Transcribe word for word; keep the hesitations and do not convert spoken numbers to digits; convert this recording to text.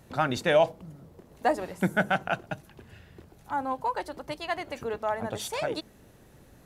管理してよ。大丈夫です。あの今回ちょっと敵が出てくるとあれなんで戦技